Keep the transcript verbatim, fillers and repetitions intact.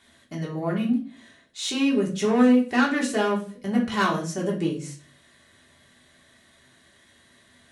In the morning she with joy found herself in the palace of the Beast.